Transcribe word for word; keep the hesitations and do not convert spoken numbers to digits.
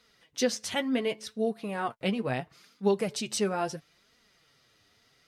Just ten minutes walking out anywhere will get you two hours of